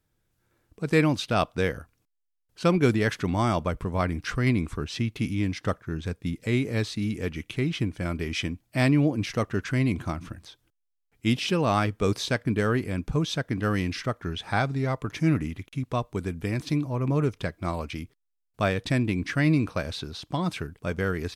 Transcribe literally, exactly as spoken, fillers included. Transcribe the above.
But they don't stop there. Some go the extra mile by providing training for C T E instructors at the A S E Education Foundation Annual Instructor Training Conference. Each July, both secondary and post-secondary instructors have the opportunity to keep up with advancing automotive technology by attending training classes sponsored by various